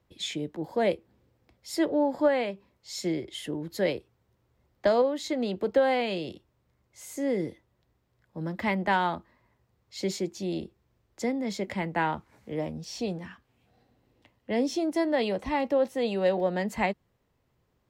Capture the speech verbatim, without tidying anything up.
学不会，是误会，是赎罪，都是你不对。四，我们看到士师记真的是看到人性啊，人性真的有太多自以为我们才